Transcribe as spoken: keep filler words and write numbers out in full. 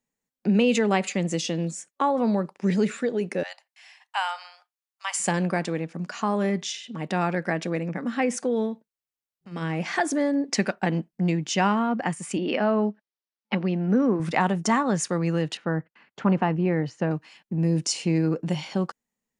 major life transitions. All of them were really, really good. Um, my son graduated from college, my daughter graduating from high school. My husband took a new job as a C E O, and we moved out of Dallas, where we lived for twenty-five years. So we moved to the Hill